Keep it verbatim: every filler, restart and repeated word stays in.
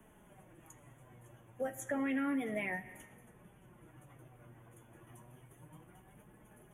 What's going on in there?